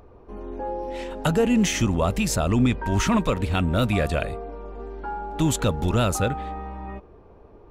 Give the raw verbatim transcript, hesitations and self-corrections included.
अगर इन शुरुआती सालों में पोषण पर ध्यान न दिया जाए तो उसका बुरा असर